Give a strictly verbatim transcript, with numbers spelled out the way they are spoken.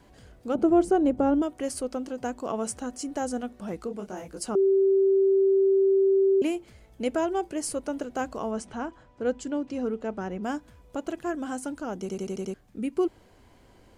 गत वर्ष नेपालमा प्रेस स्वतन्त्रताको अवस्था चिन्ताजनक भएको बताएको छ। नेपालमा प्रेस स्वतन्त्रताको अवस्था र चुनौतीहरूका बारेमा पत्रकार महासंघका अध्यक्ष विपुल